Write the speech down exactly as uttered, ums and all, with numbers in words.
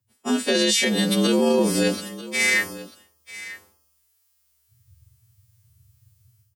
My physician in Louisville.